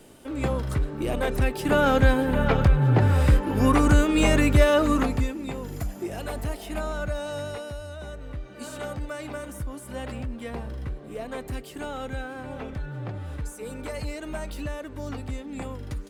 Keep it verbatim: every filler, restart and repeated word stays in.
yok yana tekrarı vururum yerge vurgum yok yana tekrarı işanmayman sözleringge yana tekrarı senga ermaklar bo'lgim yok